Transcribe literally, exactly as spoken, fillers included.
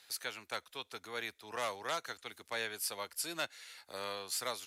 Скажем так, кто-то говорит «ура, ура», как только появится вакцина, сразу